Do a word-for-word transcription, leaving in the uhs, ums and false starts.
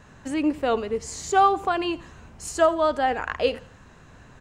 Film. It is so funny, so well done. I